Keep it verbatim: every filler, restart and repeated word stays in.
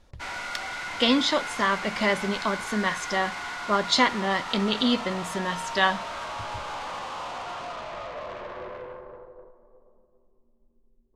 Gainshot Sav occurs in the odd semester, while Chetna in the even semester.